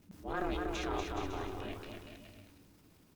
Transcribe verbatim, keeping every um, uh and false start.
Why don't you chop on my dick?